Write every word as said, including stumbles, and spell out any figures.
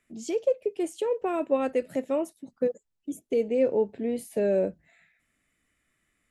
J'ai quelques questions par rapport à tes préférences pour que je puisse t'aider au plus, euh,